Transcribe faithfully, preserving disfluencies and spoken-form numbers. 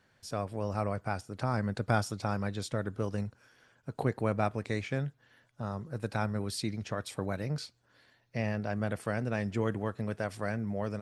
myself, well, how do I pass the time? And to pass the time, I just started building a quick web application. Um, at the time, it was seating charts for weddings. And I met a friend, and I enjoyed working with that friend more than